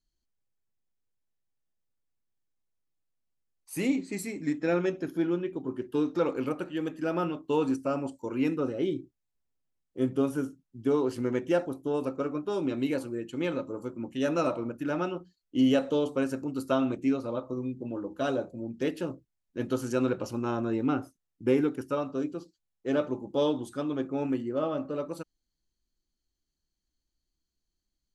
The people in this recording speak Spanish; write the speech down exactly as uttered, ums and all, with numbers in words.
Sí, sí, sí, literalmente fui el único porque todo, claro, el rato que yo metí la mano, todos ya estábamos corriendo de ahí. Entonces, yo, si me metía, pues todos de acuerdo con todo, mi amiga se hubiera hecho mierda, pero fue como que ya nada, pues metí la mano y ya todos para ese punto estaban metidos abajo de un como local, como un techo, entonces ya no le pasó nada a nadie más. De ahí lo que estaban toditos era preocupados buscándome cómo me llevaban, toda la cosa.